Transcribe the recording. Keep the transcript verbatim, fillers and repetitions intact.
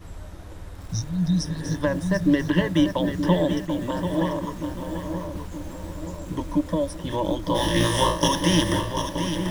vingt-sept, mais brebis entendent ma voix. Beaucoup pensent qu'ils vont entendre une voix audible.